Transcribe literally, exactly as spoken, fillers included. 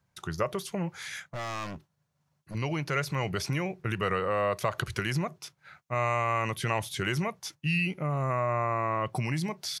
издателство. А, много интересно е обяснил либера, това капитализмът, национал-социализмът и а, комунизмът